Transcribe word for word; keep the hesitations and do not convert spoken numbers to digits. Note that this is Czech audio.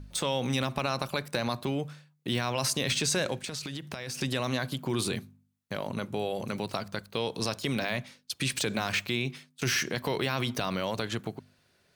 co mě napadá takhle k tématu, já vlastně ještě se občas lidi ptají, jestli dělám nějaký kurzy, jo, nebo, nebo tak, tak to zatím ne, spíš přednášky, což jako já vítám, jo, takže pokud